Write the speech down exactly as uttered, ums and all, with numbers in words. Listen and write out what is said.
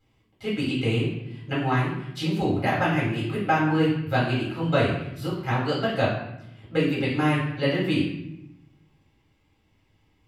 Thiết bị y tế. Năm ngoái, Chính phủ đã ban hành nghị quyết ba mươi và nghị định không bảy giúp tháo gỡ bất cập. Bệnh viện Bạch Mai là đơn vị